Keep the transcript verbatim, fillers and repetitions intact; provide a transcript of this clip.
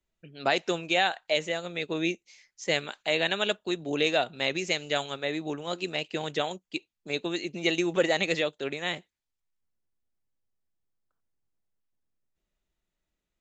भाई तुम क्या ऐसे अगर मेरे को भी सहम आएगा ना, मतलब कोई बोलेगा मैं भी सहम जाऊंगा, मैं भी बोलूंगा कि मैं क्यों जाऊं कि मेरे को भी इतनी जल्दी ऊपर जाने का शौक थोड़ी ना है।